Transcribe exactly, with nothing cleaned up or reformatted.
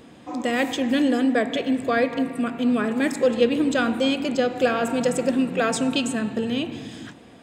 That children learn better in quite environments. और ये भी हम जानते हैं कि जब क्लास में, जैसे अगर हम क्लासरूम की एग्जांपल लें,